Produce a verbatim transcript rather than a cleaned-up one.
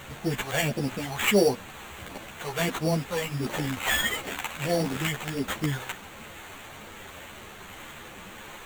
which will happen if they were short. So that's one thing that is wrong with this real spirit.